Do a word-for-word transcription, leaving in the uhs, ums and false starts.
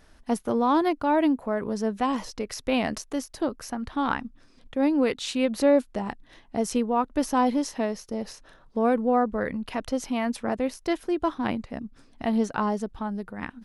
As the lawn at Gardencourt was a vast expanse, this took some time, during which she observed that, as he walked beside his hostess, Lord Warburton kept his hands rather stiffly behind him, and his eyes upon the ground.